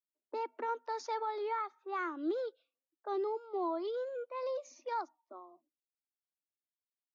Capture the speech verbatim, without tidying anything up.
De pronto se volvió hacia mí con un mohín delicioso.